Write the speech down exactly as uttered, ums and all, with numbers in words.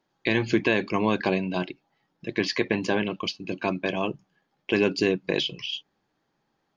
Eren fruita de cromo de calendari, d'aquells que penjaven al costat del camperol, rellotge de pesos.